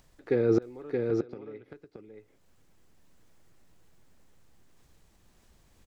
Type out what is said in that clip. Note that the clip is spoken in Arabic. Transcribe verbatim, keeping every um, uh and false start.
ك- زي المرة اللي فاتت ولا ايه؟